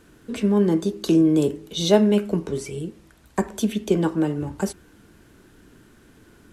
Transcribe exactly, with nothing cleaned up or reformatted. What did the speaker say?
Le document n'indique qu'il n'est jamais composé, activité normalement associée.